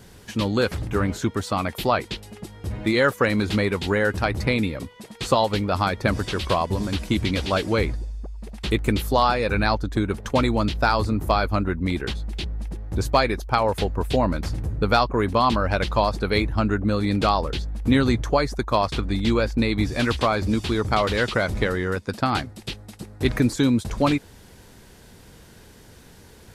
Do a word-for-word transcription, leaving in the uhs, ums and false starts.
lift during supersonic flight. The airframe is made of rare titanium, solving the high temperature problem and keeping it lightweight. It can fly at an altitude of twenty-one thousand five hundred meters. Despite its powerful performance, the Valkyrie bomber had a cost of eight hundred million dollars, nearly twice the cost of the U S Navy's Enterprise nuclear-powered aircraft carrier at the time. It consumes twenty